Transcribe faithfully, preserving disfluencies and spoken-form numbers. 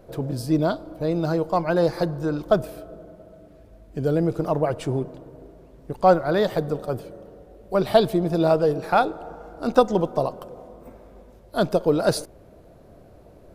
بالزنا فإنها يقام عليه حد القذف إذا لم يكن أربعة شهود، يقام عليه حد القذف. والحل في مثل هذه الحال أن تطلب الطلاق، أن تقول أست